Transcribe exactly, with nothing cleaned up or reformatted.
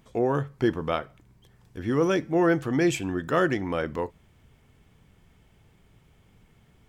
or paperback. If you would like more information regarding my book,